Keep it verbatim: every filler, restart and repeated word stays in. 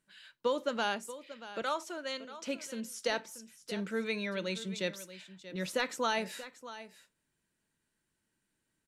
both of us, both of us but also then but also take, then some steps take some steps to improving your relationships, your, relationships your sex life, your sex life.